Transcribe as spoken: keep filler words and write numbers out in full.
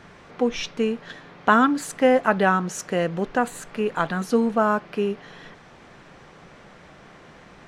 pošty, pánské a dámské botasky a nazouváky,